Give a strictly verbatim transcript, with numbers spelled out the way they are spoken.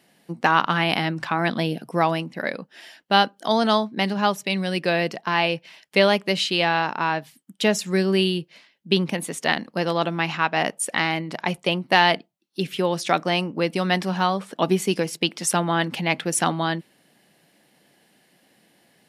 that I am currently growing through. But all in all, mental health's been really good. I feel like this year I've just really been consistent with a lot of my habits. And I think that if you're struggling with your mental health, obviously go speak to someone, connect with someone.